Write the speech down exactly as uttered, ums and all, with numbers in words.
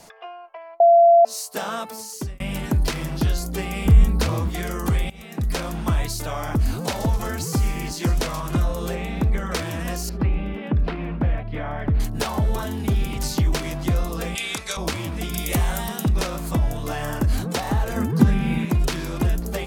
Stop thinking, just think of your income, my star. Overseas, you're gonna linger in a sleepy backyard. No one needs you with your lingo in the Anglophone land. Better cling to the